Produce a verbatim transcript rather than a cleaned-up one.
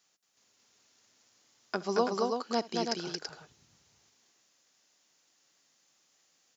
Влог напитка.